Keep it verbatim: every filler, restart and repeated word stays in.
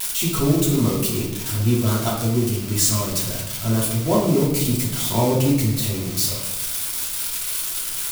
She called to the monkey, and he ran up the rigging beside her, and after one look he could hardly contain himself.